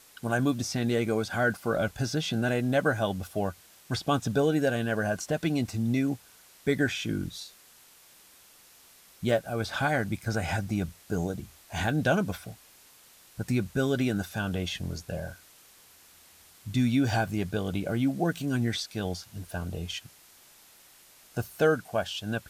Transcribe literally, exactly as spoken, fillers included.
When I moved to San Diego, it was hard for a position that I had never held before, responsibility that I never had, stepping into new, bigger shoes. Yet I was hired because I had the ability. I hadn't done it before, but the ability and the foundation was there. Do you have the ability? Are you working on your skills and foundation? The third question that